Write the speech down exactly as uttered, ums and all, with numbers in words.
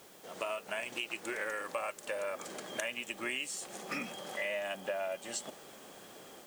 about ninety degree or about uh, ninety degrees, and uh, just